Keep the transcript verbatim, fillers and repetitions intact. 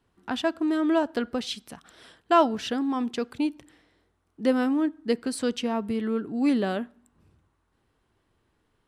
Așa că mi-am luat tălpășița. La ușă m-am ciocnit de mai mult decât sociabilul Wheeler,